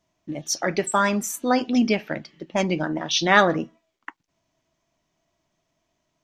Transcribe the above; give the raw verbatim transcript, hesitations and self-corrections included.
Myths are defined slightly different depending on nationality.